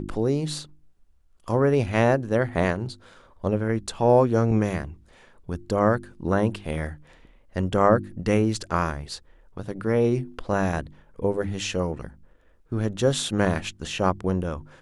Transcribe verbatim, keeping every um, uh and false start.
Police already had their hands on a very tall young man with dark, lank hair and dark, dazed eyes, with a gray plaid over his shoulder, who had just smashed the shop window